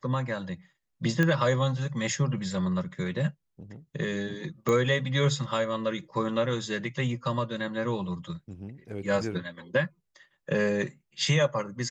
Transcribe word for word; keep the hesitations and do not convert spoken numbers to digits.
aklıma geldi. Bizde de hayvancılık meşhurdu bir zamanlar köyde. Hı hı. Ee, böyle biliyorsun hayvanları, koyunları özellikle yıkama dönemleri olurdu Hı hı. Evet, yaz bilirim. döneminde. Ee, şey yapardık biz